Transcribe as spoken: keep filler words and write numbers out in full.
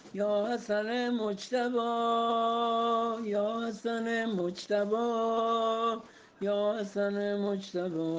یا حسن مجتبی یا حسن مجتبی یا حسن مجتبی